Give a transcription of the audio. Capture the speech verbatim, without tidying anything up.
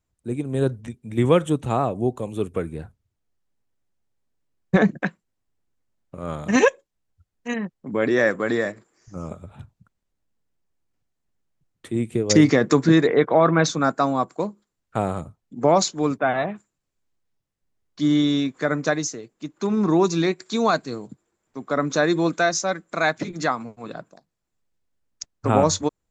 लेकिन मेरा लिवर जो था वो कमजोर पड़ गया। हाँ। बढ़िया है, बढ़िया है। हाँ। ठीक है भाई। ठीक है, तो फिर एक और मैं सुनाता हूँ आपको। हाँ हाँ। बॉस बोलता है कि कर्मचारी से कि तुम रोज लेट क्यों आते हो? तो कर्मचारी बोलता है, सर ट्रैफिक जाम हो जाता है। तो हाँ। बॉस